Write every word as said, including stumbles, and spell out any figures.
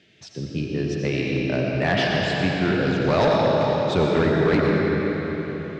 He is a, a national speaker as well, so very grateful.